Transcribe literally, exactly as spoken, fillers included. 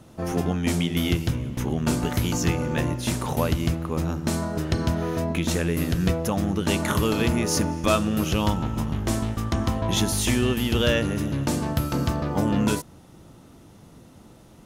Pour m'humilier, pour me briser, mais tu croyais quoi? Que j'allais m'étendre et crever, c'est pas mon genre. Je survivrai, on ne